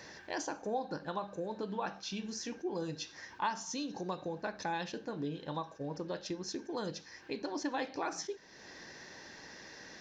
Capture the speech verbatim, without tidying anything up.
Essa conta é uma conta do ativo circulante, assim como a conta caixa também é uma conta do ativo circulante. Então você vai classificar